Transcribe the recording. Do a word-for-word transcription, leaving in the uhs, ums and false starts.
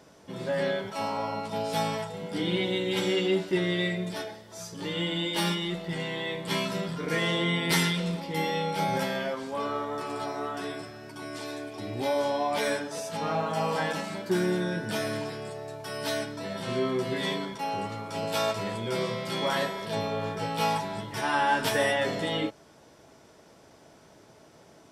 Their palms, eating, sleeping, drinking their wine. Waters smile and tonight, their blue-green coat, they look quite good. We had their big